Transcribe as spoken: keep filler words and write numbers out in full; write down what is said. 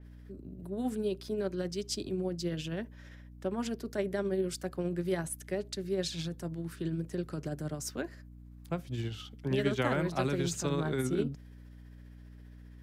głównie kino dla dzieci i młodzieży, to może tutaj damy już taką gwiazdkę. Czy wiesz, że to był film tylko dla dorosłych? A widzisz, nie, nie wiedziałem, ale wiesz co...